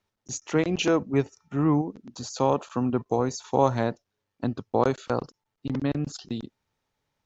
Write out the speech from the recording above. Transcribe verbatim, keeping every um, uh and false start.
The stranger withdrew the sword from the boy's forehead, and the boy felt immensely.